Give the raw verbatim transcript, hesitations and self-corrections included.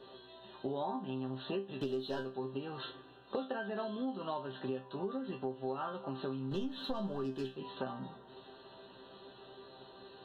O homem é um ser privilegiado por Deus por trazer ao mundo novas criaturas e povoá-lo com seu imenso amor e perfeição.